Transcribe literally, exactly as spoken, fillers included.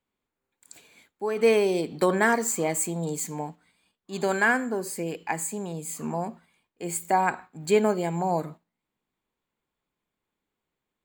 puede donarse a sí mismo, y donándose a sí mismo está lleno de amor.